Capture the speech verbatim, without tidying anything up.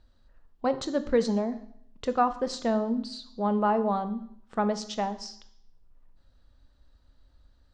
went to the prisoner, took off the stones, one by one, from his chest,